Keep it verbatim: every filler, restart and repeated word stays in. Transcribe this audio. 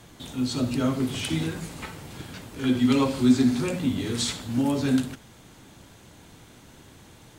uh, Santiago de Chile, uh, developed within twenty years more than